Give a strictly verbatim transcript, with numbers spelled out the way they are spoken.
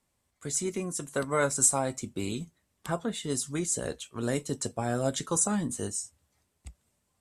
Proceedings of the Royal Society B publishes research related to biological sciences.